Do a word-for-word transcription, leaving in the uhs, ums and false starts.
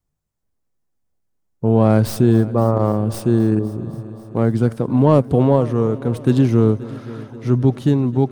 Ouais, c'est ben c'est ouais exactement. Moi pour moi je comme je t'ai dit je je bouquine beaucoup